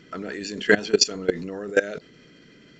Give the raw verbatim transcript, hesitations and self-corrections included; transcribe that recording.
I'm not using transmit, so I'm going to ignore that.